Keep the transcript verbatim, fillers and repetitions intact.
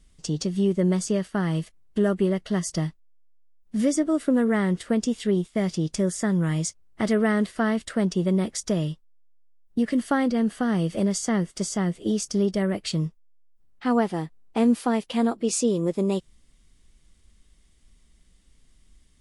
to view the Messier five globular cluster. Visible from around twenty-three thirty till sunrise, at around five twenty the next day. You can find M five in a south to southeasterly direction. However, M five cannot be seen with the naked